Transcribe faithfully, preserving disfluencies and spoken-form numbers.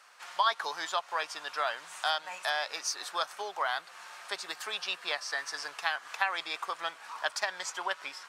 Michael, who's operating the drone, um, uh, it's, it's worth four grand, fitted with three G P S sensors and can carry the equivalent of ten Mister Whippies.